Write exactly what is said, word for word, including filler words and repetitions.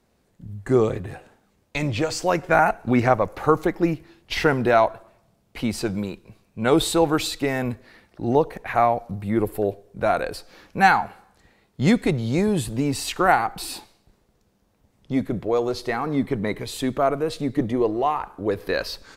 Good. And just like that, we have a perfectly trimmed out piece of meat. No silver skin. Look how beautiful that is. Now, you could use these scraps. You could boil this down. You could make a soup out of this. You could do a lot with this.